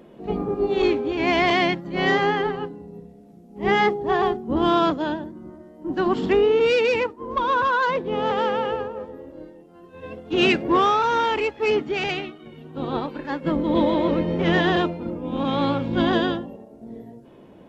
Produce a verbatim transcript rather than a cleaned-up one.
Не ветер, это голос души моя, и горький день, что в разлуке